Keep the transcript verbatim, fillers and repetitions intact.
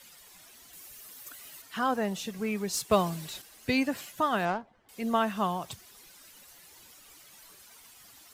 How then should we respond? Be the fire in my heart.